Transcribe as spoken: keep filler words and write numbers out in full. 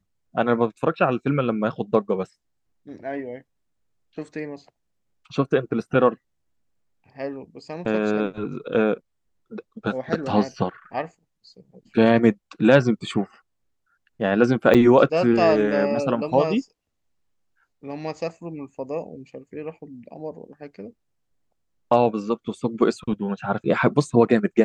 انا ما بتفرجش على الفيلم إلا لما ياخد ضجه بس. م، ايوه ايوه. شفت ايه مثلا؟ شفت انترستيلر. حلو بس انا ما اتفرجتش عليه. آه آه بت- هو حلو انا عارف. بتهزر. عارفه بس ما شفتوش. جامد، لازم تشوف. يعني لازم في اي مش ده وقت بتاع ال- آه، مثلا اللي هم فاضي. اللي هم سافروا من الفضاء ومش عارف ايه راحوا القمر ولا حاجه كده؟ اه بالظبط، وثقب اسود ومش عارف ايه. بص هو جامد